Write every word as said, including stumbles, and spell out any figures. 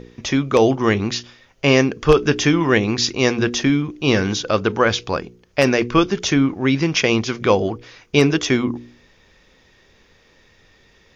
two gold rings and put the two rings in the two ends of the breastplate. And they put the two wreathen chains of gold in the two